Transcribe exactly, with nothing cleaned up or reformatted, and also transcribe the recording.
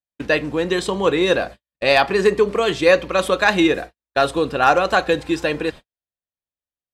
O técnico Anderson Moreira é, apresente um projeto para sua carreira. Caso contrário, o atacante que está emprestado